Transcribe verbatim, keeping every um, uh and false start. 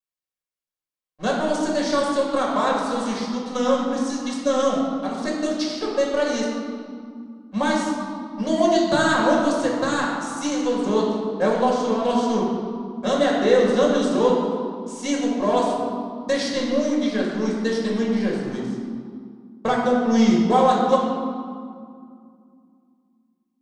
Não é para você deixar o seu trabalho, os seus estudos, não, não precisa disso não. A não ser que Deus te chame para isso. Mas, onde está, onde você está, sirva os outros. É o nosso, o nosso, ame a Deus, ame os outros, sirva o próximo. Testemunho de Jesus, testemunho de Jesus. Para concluir, qual a tua